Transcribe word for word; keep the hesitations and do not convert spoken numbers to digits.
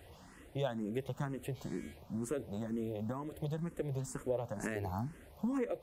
يعني قلت له كانت كنت يعني دوامة مدير مكتب مدير استخبارات. اي نعم. هواي